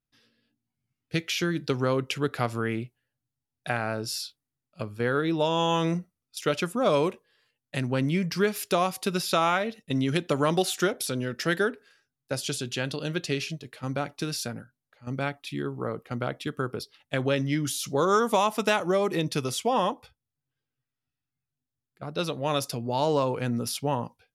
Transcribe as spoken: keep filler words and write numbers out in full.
picture the road to recovery as a very long stretch of road. And when you drift off to the side and you hit the rumble strips and you're triggered, that's just a gentle invitation to come back to the center, come back to your road, come back to your purpose. And when you swerve off of that road into the swamp, God doesn't want us to wallow in the swamp.